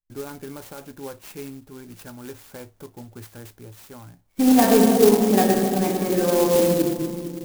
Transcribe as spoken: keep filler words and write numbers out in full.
durante il massaggio tu accentui, diciamo, l'effetto con questa respirazione. Sì, la vedo che la persona che lo